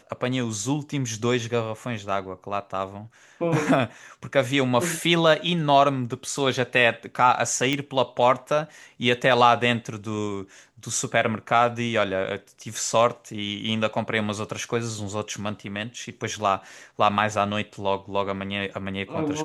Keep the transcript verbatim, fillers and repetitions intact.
apanhei os últimos dois garrafões de água que lá estavam, Fogo. porque havia uma fila enorme de pessoas até cá a sair pela porta e até lá dentro do, do supermercado. E olha, eu tive sorte e, e ainda comprei umas outras coisas, uns outros mantimentos, e depois lá, lá mais à noite, logo, logo amanhã, amanhã com outras